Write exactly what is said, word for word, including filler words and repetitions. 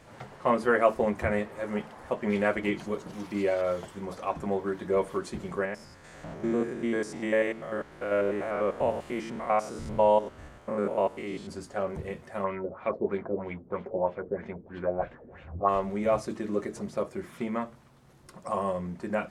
Colin was very helpful in kind of having me, helping me navigate what would be uh, the most optimal route to go for seeking grants. We look at the U S D A, or, uh, they have a qualification process involved. One of the qualifications is town town household income. We don't qualify for anything through that. Um, we also did look at some stuff through FEMA. Um, did not